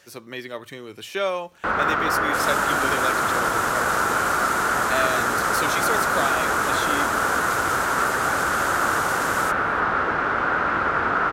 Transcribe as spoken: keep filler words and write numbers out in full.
this amazing opportunity with the show, and they basically decide to keep they like each other. And so she starts crying, and she